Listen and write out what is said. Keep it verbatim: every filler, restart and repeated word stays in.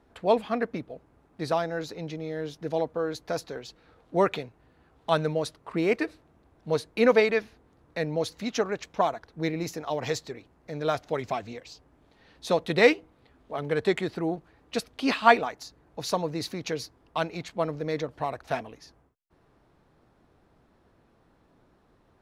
twelve hundred people, designers, engineers, developers, testers, working on the most creative, most innovative, and most feature-rich product we released in our history in the last forty-five years. So today, I'm going to take you through just key highlights of some of these features on each one of the major product families.